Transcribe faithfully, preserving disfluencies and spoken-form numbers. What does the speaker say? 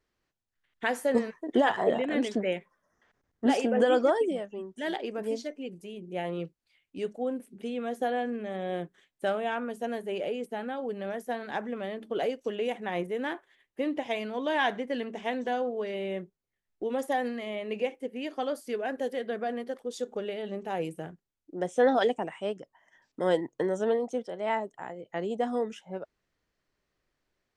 حاسه ان لا لا كلنا مش نرتاح. لا مش يبقى في للدرجة دي شكل يا جديد، لا بنتي لا يبقى في دي. شكل جديد يعني. يكون في مثلا آه، ثانوية عامة سنة زي أي سنة، وإن مثلا قبل ما ندخل أي كلية احنا عايزينها في امتحان، والله عديت الامتحان ده و... ومثلا آه، نجحت فيه، خلاص يبقى انت تقدر بقى ان انت تخش الكلية اللي انت عايزها. بس انا هقولك على حاجة، ما هو النظام اللي انتي بتقوليه عليه عليه ده هو مش هيبقى